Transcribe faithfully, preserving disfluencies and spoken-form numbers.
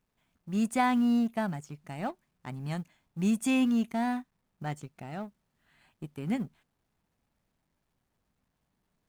미장이가 맞을까요? 아니면 미쟁이가 맞을까요? 이때는